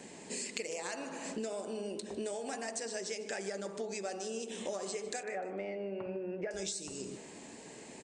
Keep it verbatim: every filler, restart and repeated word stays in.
creant, no, no homenatges a gent que ja no pugui venir o a gent que realment ja no hi sigui.